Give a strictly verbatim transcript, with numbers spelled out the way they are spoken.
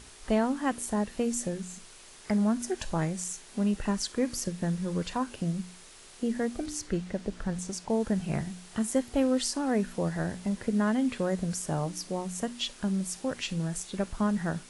They all had sad faces, and once or twice, when he passed groups of them who were talking, he heard them speak of the Princess Goldenhair, as if they were sorry for her and could not enjoy themselves while such a misfortune rested upon her.